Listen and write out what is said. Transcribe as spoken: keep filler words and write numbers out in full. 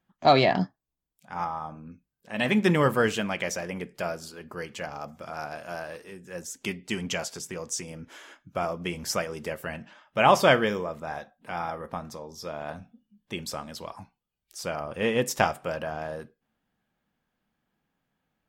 Oh, yeah. Um, and I think the newer version, like I said, I think it does a great job uh, uh, as doing justice to the old theme, but being slightly different. But also, I really love that uh, Rapunzel's uh, theme song as well. So it, it's tough, but uh,